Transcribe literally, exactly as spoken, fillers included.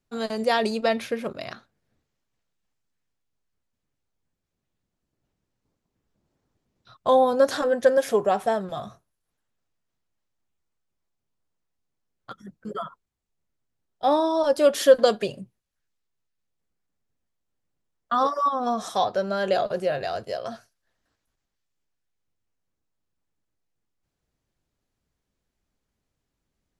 他们家里一般吃什么呀？哦，那他们真的手抓饭吗？哦，就吃的饼。哦，好的呢，了解了了解了。